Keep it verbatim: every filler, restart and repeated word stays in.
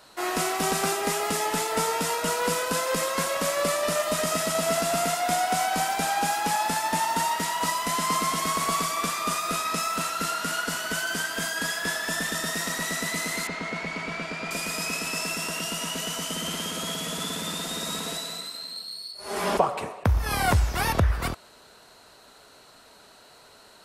Fuck it.